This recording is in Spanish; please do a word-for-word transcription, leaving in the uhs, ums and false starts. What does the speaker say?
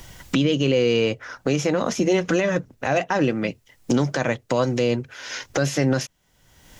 Pide que le... O dice, no, si tienen problemas, a ver, háblenme. Nunca responden. Entonces, no sé.